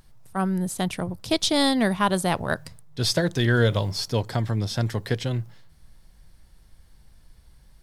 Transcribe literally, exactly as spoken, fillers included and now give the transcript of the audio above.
from the central kitchen, or how does that work? To start the year, it'll still come from the central kitchen.